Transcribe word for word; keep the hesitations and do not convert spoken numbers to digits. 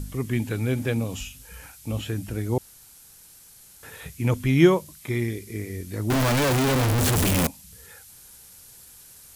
el propio intendente nos, nos entregó y nos pidió que eh, de alguna manera diéramos nuestra opinión.